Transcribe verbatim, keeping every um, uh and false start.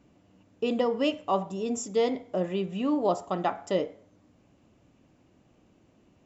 in the wake of the incident a review was conducted